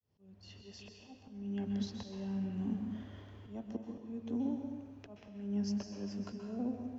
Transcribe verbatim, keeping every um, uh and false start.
Если папа меня постоянно, я плохо иду, папа меня ставит в ГЛ.